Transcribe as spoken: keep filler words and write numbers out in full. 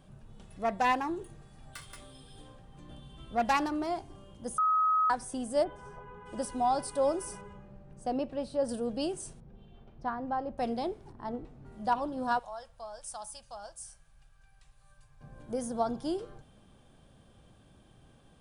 వడ్డానం वड्डानम में the have seized with the small stones, semi-precious rubies, chandbali pendant, and down you have all pearls, saucy pearls. This is Vanki.